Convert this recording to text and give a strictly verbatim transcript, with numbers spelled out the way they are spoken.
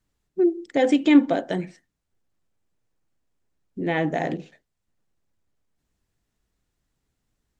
Casi que empatan. Nadal.